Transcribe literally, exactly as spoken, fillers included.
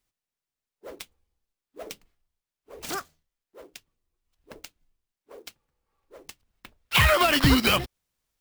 Everybody do the